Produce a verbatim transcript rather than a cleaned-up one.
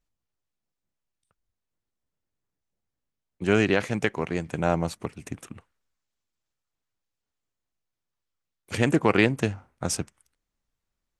Yo diría gente corriente, nada más por el título. Gente corriente, acep-